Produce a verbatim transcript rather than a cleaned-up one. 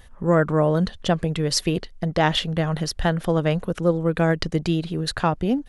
roared Roland, jumping to his feet and dashing down his pen full of ink with little regard to the deed he was copying.